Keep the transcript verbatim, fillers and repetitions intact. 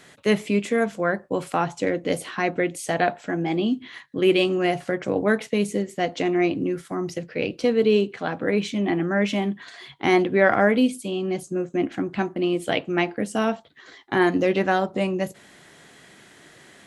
The future of work will foster this hybrid setup for many, leading with virtual workspaces that generate new forms of creativity, collaboration, and immersion. And we are already seeing this movement from companies like Microsoft. Um, they're developing this